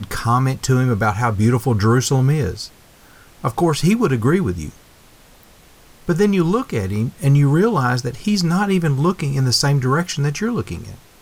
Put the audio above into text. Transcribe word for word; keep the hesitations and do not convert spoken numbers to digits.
comment to him about how beautiful Jerusalem is. Of course, he would agree with you. But then you look at him and you realize that he's not even looking in the same direction that you're looking in.